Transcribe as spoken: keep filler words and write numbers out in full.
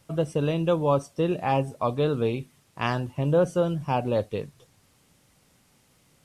The cylinder was still as Ogilvy and Henderson had left it.